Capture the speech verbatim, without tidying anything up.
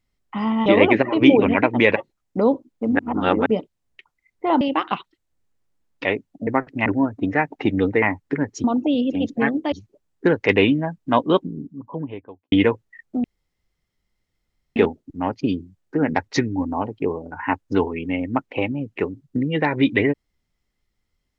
À Chị đúng thấy rồi, cái gia cái vị mùi của nó nó đặc biệt đấy. đúng, cái mùi nó đặc Mà, mà biệt. Thế là Tây Bắc à? cái cái Bắc Nga đúng rồi, chính xác, thịt nướng Tây Hà, tức là chỉ Món gì chính thịt xác, nướng Tây? tức là cái đấy nó, nó ướp không hề cầu kỳ đâu, Ừ. Ừ. kiểu nó chỉ, tức là đặc trưng của nó là kiểu hạt dổi này, mắc khén này, kiểu những cái gia vị đấy